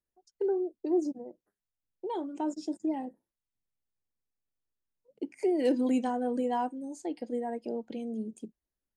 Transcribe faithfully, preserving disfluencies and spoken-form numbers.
Acho que não, imagina, não, não estás a chatear. Que habilidade, habilidade, não sei que habilidade é que eu aprendi, tipo.